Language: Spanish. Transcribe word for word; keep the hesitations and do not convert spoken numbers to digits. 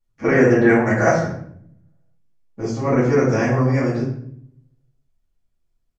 pero ya tendría una casa. A eso me refiero, estás económicamente.